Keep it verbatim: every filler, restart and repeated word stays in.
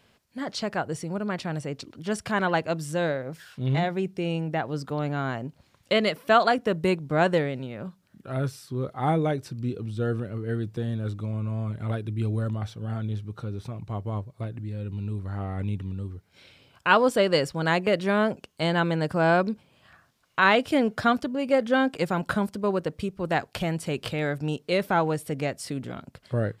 not check out the scene. What am I trying to say? Just kind of like observe mm-hmm. everything that was going on. And it felt like the big brother in you. That's what I like, to be observant of everything that's going on. I like to be aware of my surroundings, because if something pop off, I like to be able to maneuver how I need to maneuver. I will say this. When I get drunk and I'm in the club, I can comfortably get drunk if I'm comfortable with the people that can take care of me if I was to get too drunk. Right.